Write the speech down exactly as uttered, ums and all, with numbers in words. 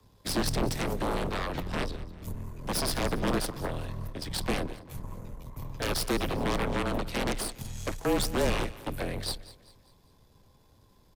existing ten billion dollars deposit. This is how the money supply is expanding. As stated in modern money mechanics, of course they, the banks,